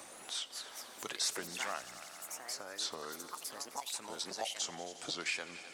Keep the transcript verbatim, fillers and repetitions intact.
but it spins round. So there's an optimal position